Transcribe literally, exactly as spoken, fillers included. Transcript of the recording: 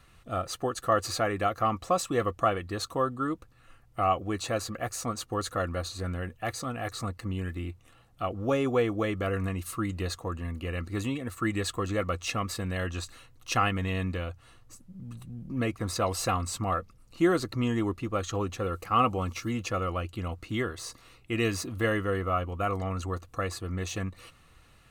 uh, sports card society dot com. Plus, we have a private Discord group, uh, which has some excellent sports card investors in there. An excellent, excellent community. Uh, way, way, way better than any free Discord you're going to get in. Because when you get in a free Discord, you got a bunch of chumps in there just chiming in to make themselves sound smart. Here is a community where people actually hold each other accountable and treat each other like, you know, peers. It is very, very valuable. That alone is worth the price of admission.